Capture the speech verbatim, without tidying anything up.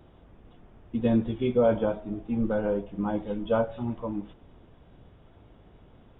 Identificó a Justin Timberlake y Michael Jackson como